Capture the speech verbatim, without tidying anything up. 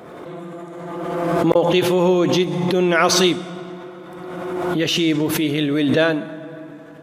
موقفه جد عصيب يشيب فيه الولدان